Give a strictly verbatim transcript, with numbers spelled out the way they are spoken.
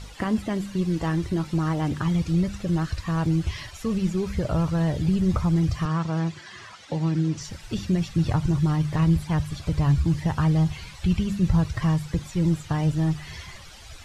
Ganz, ganz lieben Dank nochmal an alle, die mitgemacht haben, sowieso für eure lieben Kommentare. Und ich möchte mich auch nochmal ganz herzlich bedanken für alle, die diesen Podcast bzw.